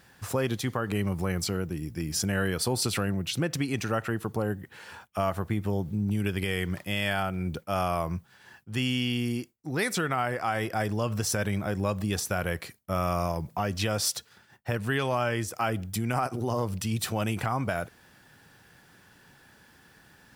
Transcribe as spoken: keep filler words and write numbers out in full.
played a two-part game of Lancer, the the scenario Solstice Reign, which is meant to be introductory for player uh, for people new to the game, and um, the Lancer and I, I I love the setting, I love the aesthetic. Um, I just have realized I do not love D twenty combat.